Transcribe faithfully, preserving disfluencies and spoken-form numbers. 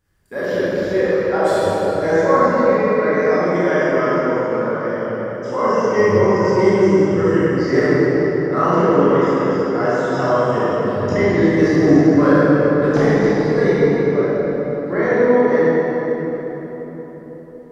That shit is sick. I, as far as this game, like I'm gonna get back to what I was going for. Like um, as far as this game goes, this game is the perfect example. And I don't care what makes sense, guys. It's just how I feel. The tank is is cool, but the tank is explained. But Randall and